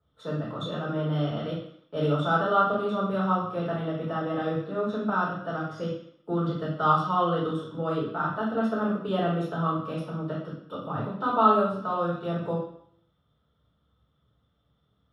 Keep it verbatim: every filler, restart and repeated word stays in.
siellä menee. Eli, eli jos ajatellaan, että on isompia hankkeita, niin ne pitää viedä yhtiökokouksen päätettäväksi, kun sitten taas hallitus voi päättää tällaista vähän niin kuin pienemmistä hankkeista, mutta että vaikuttaa paljon se taloyhtiön